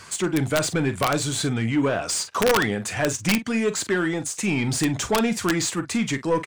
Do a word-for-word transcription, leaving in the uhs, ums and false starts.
Investment advisors in the U S, Corient has deeply experienced teams in twenty-three strategic locations.